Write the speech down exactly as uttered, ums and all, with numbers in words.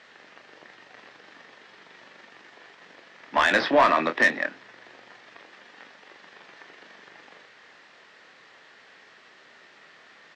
Minus one on the pinion.